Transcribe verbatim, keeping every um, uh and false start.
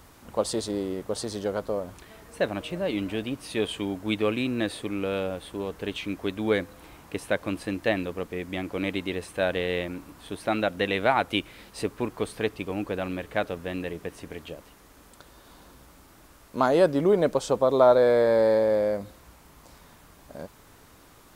qualsiasi, qualsiasi giocatore. Stefano, ci dai un giudizio su Guidolin e sul suo tre cinque due che sta consentendo proprio ai bianconeri di restare su standard elevati, seppur costretti comunque dal mercato a vendere i pezzi pregiati? Ma io di lui ne posso parlare